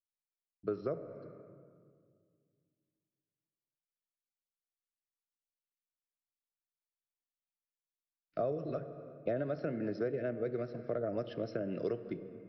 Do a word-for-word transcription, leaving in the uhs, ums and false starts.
بالظبط. اه والله. يعني انا مثلا بالنسبه لي، انا لما باجي مثلا اتفرج على ماتش مثلا اوروبي